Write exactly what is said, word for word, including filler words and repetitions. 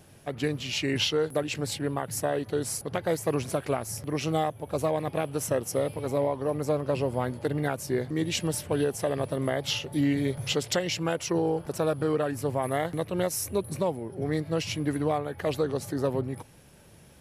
A dzień dzisiejszy daliśmy z siebie maksa i to jest, no taka jest ta różnica klas. Drużyna pokazała naprawdę serce, pokazała ogromne zaangażowanie, determinację. Mieliśmy swoje cele na ten mecz i przez część meczu te cele były realizowane. Natomiast no, znowu umiejętności indywidualne każdego z tych zawodników.